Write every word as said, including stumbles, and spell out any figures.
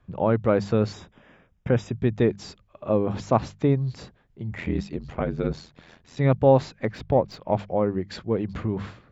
in oil prices precipitates a sustained increase in prices, Singapore's exports of oil rigs will improve.